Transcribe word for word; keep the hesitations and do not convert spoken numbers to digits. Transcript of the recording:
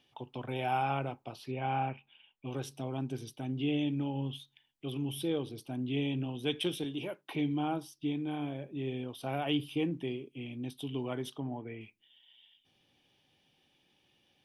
cotorrear, a pasear, los restaurantes están llenos, los museos están llenos. De hecho, es el día que más llena, eh, o sea, hay gente en estos lugares como de